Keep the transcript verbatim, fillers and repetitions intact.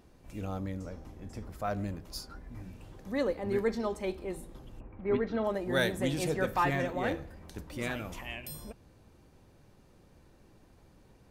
You know what I mean? Like, it took five minutes. Really? And the original take is, the original we, one that you're right, using is your five piano, minute one? Yeah, the piano. Like ten.